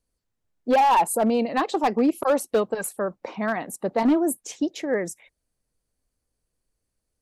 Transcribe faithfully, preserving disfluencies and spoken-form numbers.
Yes. I mean, in actual fact, we first built this for parents, but then it was teachers